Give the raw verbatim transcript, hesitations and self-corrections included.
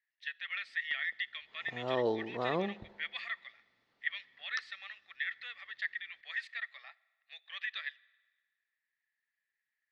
ଯେତେବେଳେ ସେହି IT company ନିଜର କର୍ମଚାରୀମାନଙ୍କୁ ବ୍ୟବହାର କଲା ଏବଂ ପରେ ସେମାନଙ୍କୁ ନିର୍ଦ୍ଦୟ ଭାବେ ଚାକିରିରୁ ବହିଷ୍କାର କଲା, ମୁଁ କ୍ରୋଧିତ ହେଲି।